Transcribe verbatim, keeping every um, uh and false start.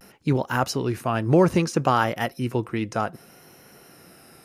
You will absolutely find more things to buy at evil greed dot net.